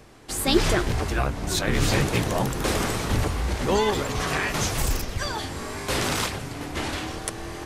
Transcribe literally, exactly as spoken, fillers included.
Sanctum. Did I say anything wrong? You're a catch.